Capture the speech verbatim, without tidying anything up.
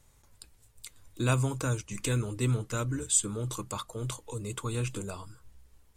L'avantage du canon démontable se montre par contre au nettoyage de l'arme.